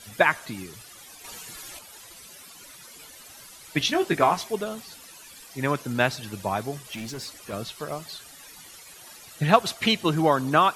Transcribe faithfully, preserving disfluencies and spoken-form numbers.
back to you. But you know what the gospel does? You know what the message of the Bible, Jesus, does for us? It helps people who are not